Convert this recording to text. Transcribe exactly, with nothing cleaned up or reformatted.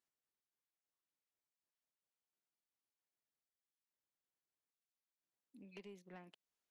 Gris blanco.